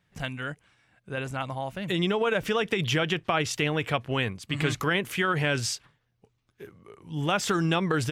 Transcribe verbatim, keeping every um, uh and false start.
tender that is not in the Hall of Fame. And you know what? I feel like they judge it by Stanley Cup wins because mm-hmm. Grant Fuhr has lesser numbers